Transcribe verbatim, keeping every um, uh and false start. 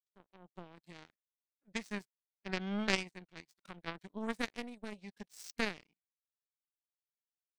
Oh, God, yeah. This is an amazing place to come down to. Or is there anywhere you could stay?